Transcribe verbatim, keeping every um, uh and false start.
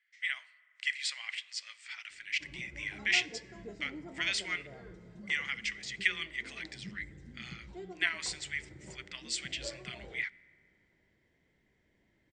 you know, give you some options of how to finish the, the uh, missions. But for this one, you don't have a choice. You kill him, you collect his ring. Uh, now, since we've flipped all the switches and done what we have,